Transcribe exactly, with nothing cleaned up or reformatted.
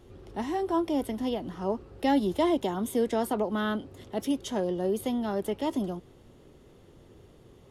香港嘅整體人口較而家係減少咗十六萬，係撇除女性外籍家庭傭